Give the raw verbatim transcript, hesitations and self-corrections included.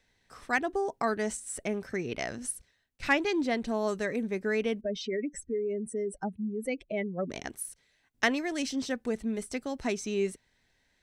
Credible artists and creatives. Kind and gentle, they're invigorated by shared experiences of music and romance. Any relationship with mystical Pisces